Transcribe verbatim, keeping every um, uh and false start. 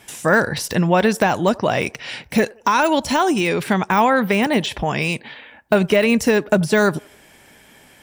first? And what does that look like? 'Cause I will tell you from our vantage point of getting to observe